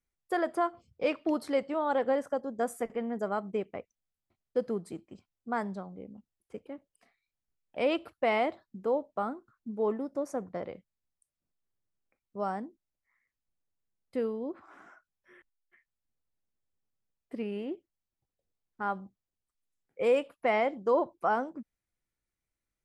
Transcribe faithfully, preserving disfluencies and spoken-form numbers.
चल अच्छा, एक पूछ लेती हूँ, और अगर इसका तू दस सेकंड में जवाब दे पाई तो तू जीती, मान जाऊंगी मैं। ठीक है। एक पैर दो पंख, बोलू तो सब डरे। One, to, three. हाँ, एक पैर दो पंख,